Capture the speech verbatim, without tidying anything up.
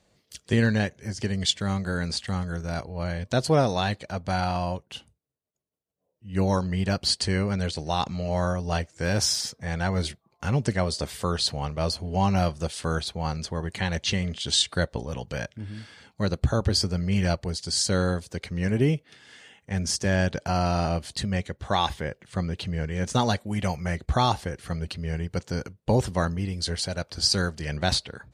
The internet is getting stronger and stronger that way. That's what I like about your meetups too. And there's a lot more like this. And I was, I don't think I was the first one, but I was one of the first ones where we kind of changed the script a little bit, mm-hmm. where the purpose of the meetup was to serve the community instead of to make a profit from the community. It's not like we don't make profit from the community, but the both of our meetings are set up to serve the investor.